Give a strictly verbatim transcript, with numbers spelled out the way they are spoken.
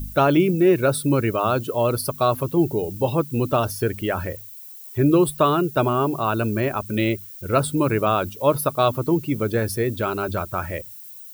तालीम ने रस्म रिवाज और सक़ाफ़तों को बहुत मुतासिर किया है। हिंदुस्तान तमाम आलम में अपने रस्म रिवाज और सक़ाफ़तों की वजह से जाना जाता है।